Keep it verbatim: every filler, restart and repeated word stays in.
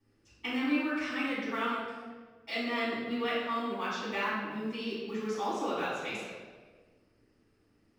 And then we were kinda drunk, and then we went home and watched a bad movie, which was also about space.